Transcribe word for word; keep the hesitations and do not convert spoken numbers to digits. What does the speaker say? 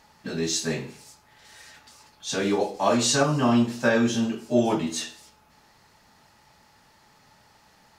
of this thing. So your I S O nine thousand audit